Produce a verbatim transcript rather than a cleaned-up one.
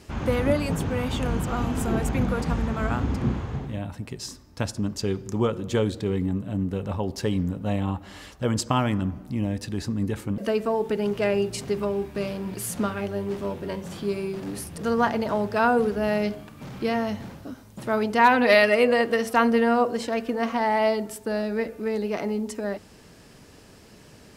They're really inspirational as well, so it's been good having them around. Yeah, I think it's testament to the work that Joe's doing and, and the, the whole team, that they are they're inspiring them, you know, to do something different. They've all been engaged, they've all been smiling, they've all been enthused. They're letting it all go. They're yeah, throwing down really. They're, they're standing up, they're shaking their heads, they're re really getting into it.